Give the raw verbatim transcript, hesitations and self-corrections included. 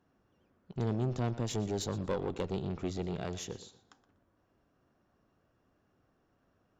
In the meantime, passengers on board were getting increasingly anxious.